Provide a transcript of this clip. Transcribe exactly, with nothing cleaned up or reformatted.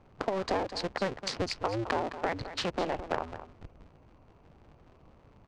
Order to greet his humble friend Chibiletto.